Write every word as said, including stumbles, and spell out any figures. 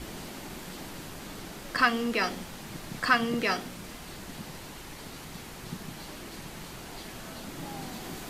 강변, 강변.